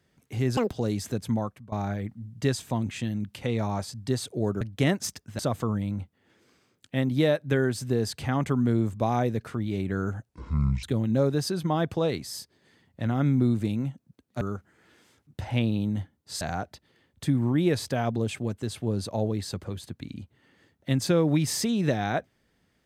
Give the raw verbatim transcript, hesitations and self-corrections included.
his place that's marked by dysfunction, chaos, disorder, against the suffering. And yet there's this counter move by the creator who's going, no, this is my place. And I'm moving under pain sat to reestablish what this was always supposed to be. And so we see that